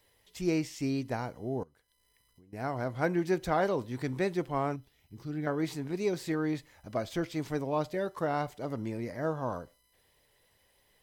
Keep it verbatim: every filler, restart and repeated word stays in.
T A C dot org. We now have hundreds of titles you can binge upon, including our recent video series about searching for the lost aircraft of Amelia Earhart.